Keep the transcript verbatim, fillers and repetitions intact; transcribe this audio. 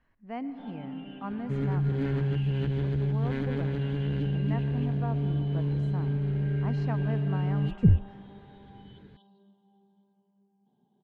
Then here, on this mountain, with the world below, and nothing above me but the sun, I shall live my own truth.